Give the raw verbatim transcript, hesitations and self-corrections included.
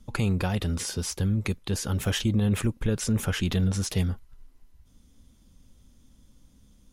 Okay, ein Guidance System gibt es an verschiedenen Flugplätzen verschiedene Systeme.